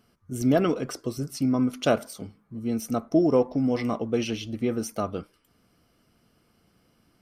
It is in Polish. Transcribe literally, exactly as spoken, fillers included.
Zmianę ekspozycji mamy w czerwcu, więc na pół roku można obejrzeć dwie wystawy